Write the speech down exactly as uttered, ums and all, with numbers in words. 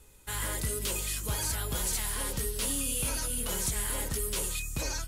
I do me, watch out, watch out, I do me, watch out, I do me.